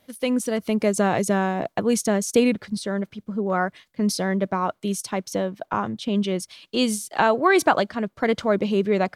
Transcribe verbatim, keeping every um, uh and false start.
the things that I think is a, is a at least a stated concern of people who are concerned about these types of um, changes is uh, worries about like kind of predatory behavior that